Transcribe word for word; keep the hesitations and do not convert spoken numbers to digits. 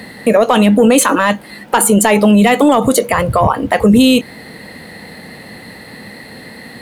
แต่ว่าตอนนี้ปูนไม่สามารถตัดสินใจตรงนี้ได้ต้องรอผู้จัดการก่อนแต่คุณพี่